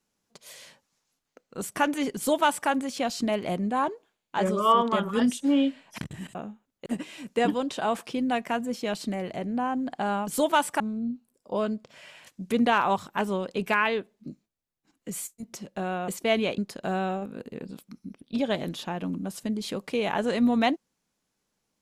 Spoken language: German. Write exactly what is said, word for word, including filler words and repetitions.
Es kann sich, sowas kann sich ja schnell ändern. Also ja, so der Wunsch, der Wunsch auf Kinder kann sich ja schnell ändern. Äh, sowas kann und bin da auch, also egal, es, sind, äh, es wären ja äh, ihre Entscheidungen. Das finde ich okay. Also im Moment